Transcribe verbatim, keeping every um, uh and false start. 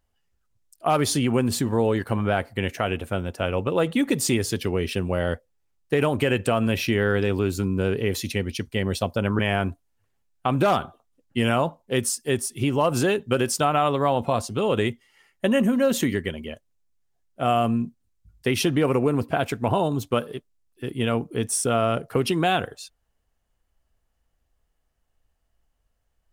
obviously you win the Super Bowl, you're coming back, you're going to try to defend the title. But like you could see a situation where they don't get it done this year, they lose in the A F C Championship game or something, and man, I'm done. You know, it's it's he loves it, but it's not out of the realm of possibility. And then who knows who you're going to get? Um, they should be able to win with Patrick Mahomes, but it, it, you know, it's uh, coaching matters.